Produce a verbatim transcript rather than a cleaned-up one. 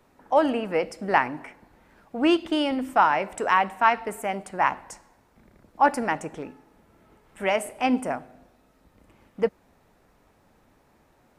or leave it blank. We key in five to add five percent V A T automatically. Press enter.